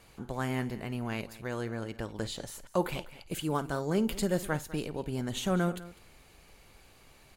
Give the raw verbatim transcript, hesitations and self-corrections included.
bland in any way. It's really, really delicious. Okay, if you want the link to this recipe, it will be in the show notes.